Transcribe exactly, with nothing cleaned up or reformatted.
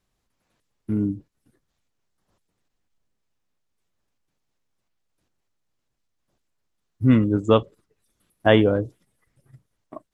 مم. مم. بالظبط. ايوه ايوه.